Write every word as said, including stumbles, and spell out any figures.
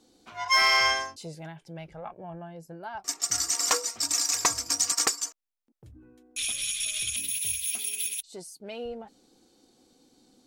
She's gonna have to make a lot more noise than that. It's just me, my